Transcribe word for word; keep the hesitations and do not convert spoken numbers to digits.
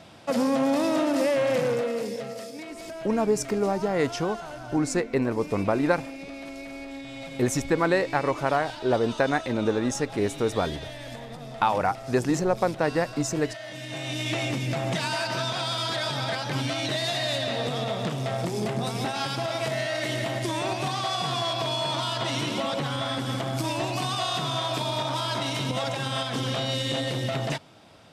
Una vez que lo haya hecho, pulse en el botón validar. El sistema le arrojará la ventana en donde le dice que esto es válido. Ahora, deslice la pantalla y seleccione.